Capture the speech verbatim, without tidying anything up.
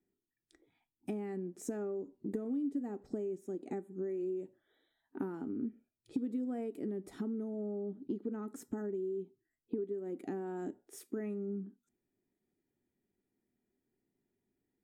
And so going to that place like every, um, he would do like an autumnal equinox party. He would do like a spring